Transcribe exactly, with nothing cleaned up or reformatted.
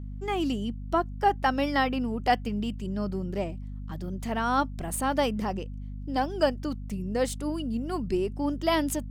ಇನ್ನ ಇಲ್ಲಿ ಪಕ್ಕಾ ತಮಿಳ್ನಾಡಿನ್ ಊಟ-ತಿಂಡಿ ತಿನ್ನೋದೂಂದ್ರೆ ಅದೊಂಥರ ಪ್ರಸಾದ ಇದ್ಹಾಗೆ. ನಂಗಂತೂ ತಿಂದಷ್ಟೂ ಇನ್ನೂ ಬೇಕೂಂತ್ಲೇ ಅನ್ಸತ್ತೆ.